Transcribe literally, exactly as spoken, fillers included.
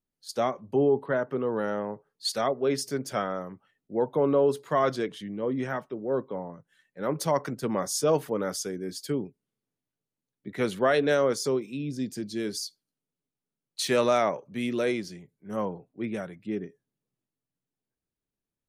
Stop bull crapping around. Stop wasting time. Work on those projects you know you have to work on. And I'm talking to myself when I say this too. Because right now it's so easy to just chill out, be lazy. No, we got to get it.